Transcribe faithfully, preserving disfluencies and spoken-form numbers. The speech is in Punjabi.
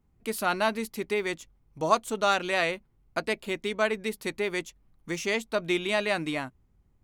ਕਿਸਾਨਾਂ ਦੀ ਸਥਿਤੀ ਵਿੱਚ ਬਹੁਤ ਸੁਧਾਰ ਲਿਆਏ ਅਤੇ ਖੇਤੀਬਾੜੀ ਦੀ ਸਥਿਤੀ ਵਿੱਚ ਵਿਸ਼ੇਸ਼ ਤਬਦੀਲੀਆਂ ਲਿਆਂਦੀਆਂ।